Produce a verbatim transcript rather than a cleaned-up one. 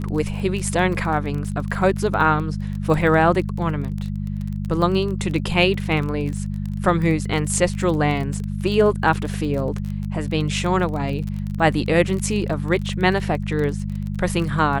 with heavy stone carvings of coats of arms for heraldic ornament, belonging to decayed families from whose ancestral lands field after field has been shorn away by the urgency of rich manufacturers pressing hard